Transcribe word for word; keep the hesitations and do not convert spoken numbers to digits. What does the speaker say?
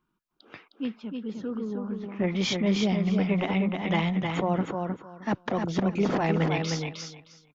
Each episode was traditionally animated and ran for approximately five minutes.